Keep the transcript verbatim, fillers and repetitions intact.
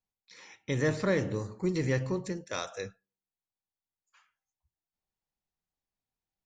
Ed è freddo, quindi vi accontentate.